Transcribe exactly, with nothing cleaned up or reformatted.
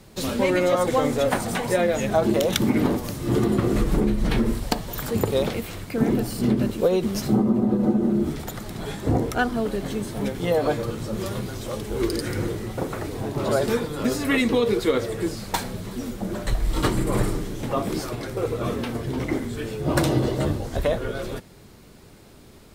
Maybe just one. Yeah, yeah. Okay. Okay. If Karim has seen that you wait. I'll hold it, juice. Yeah, but right. This is really important to us because okay.